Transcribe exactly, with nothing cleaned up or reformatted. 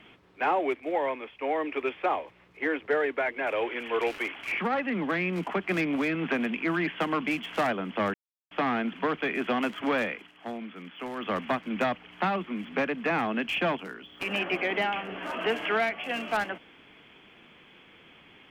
Now with more on the storm to the south, here's Barry Bagnatto in Myrtle Beach. Driving rain, quickening winds, and an eerie summer beach silence are signs Bertha is on its way. Homes and stores are buttoned up, thousands bedded down at shelters. You need to go down this direction, find a